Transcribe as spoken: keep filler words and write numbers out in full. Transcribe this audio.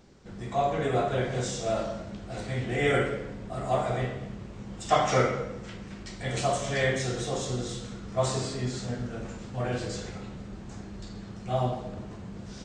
The cognitive apparatus uh, has been layered or, or I mean structured into substrates, resources, processes, and uh, what else, et cetera. Now,